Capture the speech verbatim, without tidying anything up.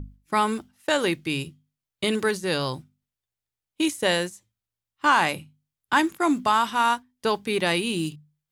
from Felipe in Brazil. He says, "Hi, I'm from Barra do Piraí,